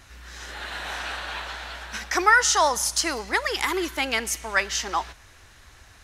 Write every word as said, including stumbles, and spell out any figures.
Commercials too, really anything inspirational.